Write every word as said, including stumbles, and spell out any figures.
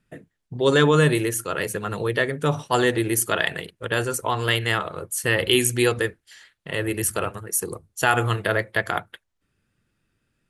বলে বলে রিলিজ করাইছে, মানে ওইটা কিন্তু হলে রিলিজ করায় নাই, ওটা জাস্ট অনলাইনে হচ্ছে এইচবিও তে রিলিজ করানো হয়েছিল, চার ঘন্টার একটা কাট।